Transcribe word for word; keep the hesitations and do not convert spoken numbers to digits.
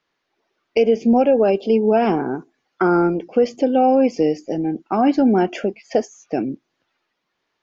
It is moderately rare, and crystallizes in an isometric system.